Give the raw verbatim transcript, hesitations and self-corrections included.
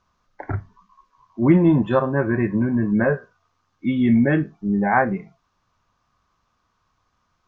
Win ineǧǧren abrid n unelmad i yimal n lɛali.